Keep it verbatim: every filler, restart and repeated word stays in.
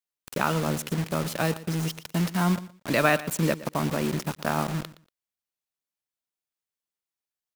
Jahre war das Kind, glaube ich, alt, wo sie sich getrennt haben. Und er war ja trotzdem der Papa und war jeden Tag da. Und